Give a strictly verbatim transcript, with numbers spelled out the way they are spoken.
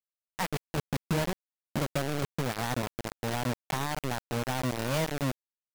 a las instituciones de todos los ciudadanos, la ciudad de Carla, la ciudad moderna,